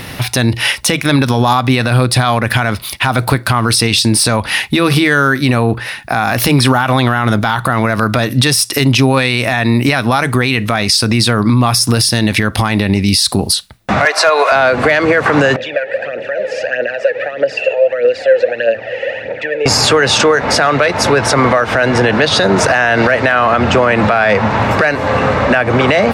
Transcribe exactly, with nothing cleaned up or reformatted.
and taking them to the lobby of the hotel to kind of have a quick conversation. So you'll hear, you know, uh, things rattling around in the background, whatever, but just enjoy. And yeah, a lot of great advice. So these are must listen if you're applying to any of these schools. All right, so uh, Graham here from the G M A C conference, and as I promised all of our listeners, I'm going to doing these sort of short sound bites with some of our friends in admissions, and right now I'm joined by Brent Nagamine.